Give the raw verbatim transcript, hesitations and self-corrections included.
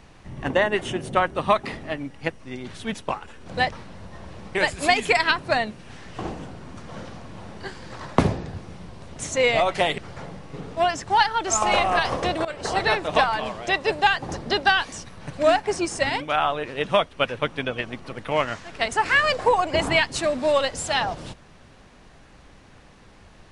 And then it should start the hook and hit the sweet spot. Let, let's make it happen. See it. Okay. Well, it's quite hard to see oh. if that did what it should have done. Right. Did, did that did that work as you said? Well, it, it hooked, but it hooked into the, into the corner. Okay, so how important is the actual ball itself?